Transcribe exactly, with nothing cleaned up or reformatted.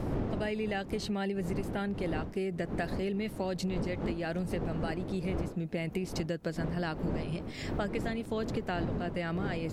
कबायली इलाके शुमाली वज़ीरिस्तान के इलाके दत्ता खेल में फ़ौज ने जेट तैयारों से बमबारी की है, जिसमें पैंतीस शिद्दत पसंद हलाक हो गए हैं। पाकिस्तानी फ़ौज के ताल्लुकात आमा आई एस